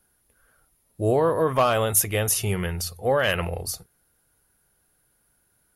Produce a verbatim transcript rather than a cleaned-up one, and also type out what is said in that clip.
War or violence against humans or animals.